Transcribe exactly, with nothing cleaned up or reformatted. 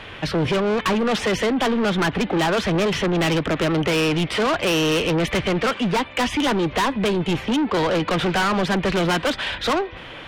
Asunción, hay unos sesenta alumnos matriculados en el seminario propiamente dicho, eh, en este centro, y ya casi la mitad, veinticinco, eh, consultábamos antes los datos, son